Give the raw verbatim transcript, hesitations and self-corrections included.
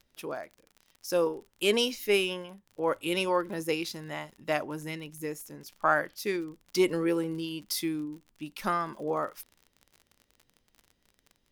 retroactive. So anything or any organization that, that was in existence prior to didn't really need to become or